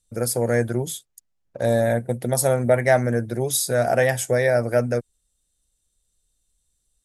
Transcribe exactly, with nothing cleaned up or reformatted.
مدرسة ورايا دروس. آه كنت مثلا برجع من الدروس، آه، أريح شوية، أتغدى.